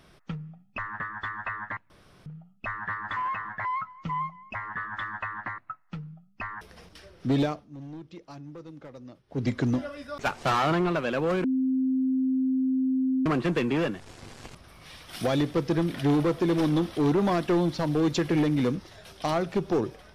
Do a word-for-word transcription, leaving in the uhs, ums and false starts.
വില മുന്നൂറ്റി അൻപതും കടന്ന് കുതിക്കുന്നു. സാധനങ്ങളുടെ വില പോയ മനുഷ്യൻ തെണ്ടി തന്നെ. വലിപ്പത്തിലും രൂപത്തിലുമൊന്നും ഒരു മാറ്റവും സംഭവിച്ചിട്ടില്ലെങ്കിലും ആൾക്കിപ്പോൾ